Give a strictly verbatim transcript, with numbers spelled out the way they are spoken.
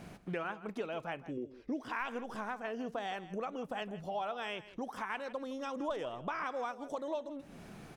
เดี๋ยวนะมันเกี่ยวอะไรกับแฟนกูลูกค้าคือลูกค้าแฟนคือแฟนกูรับมือแฟนกูพอแล้วไงลูกค้าเนี่ยต้องมีเงาด้วยเหรอบ้าปะวะทุกคนทั้งโลกต้อง